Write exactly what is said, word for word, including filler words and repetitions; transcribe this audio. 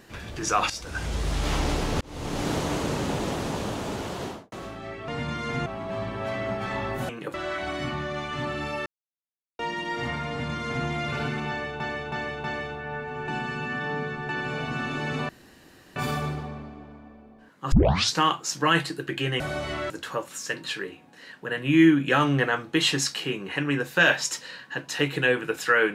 disaster. Starts right at the beginning of the twelfth century, when a new, young and ambitious king, Henry the First, had taken over the throne.